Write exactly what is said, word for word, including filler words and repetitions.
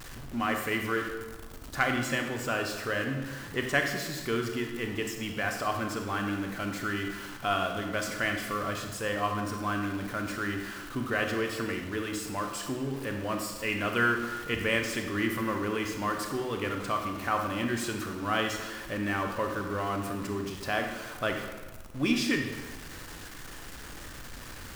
my favorite tiny sample size trend. If Texas just goes get, and gets the best offensive lineman in the country, uh, the best transfer, I should say, offensive lineman in the country, who graduates from a really smart school and wants another advanced degree from a really smart school, again, I'm talking Calvin Anderson from Rice and now Parker Braun from Georgia Tech, like, we should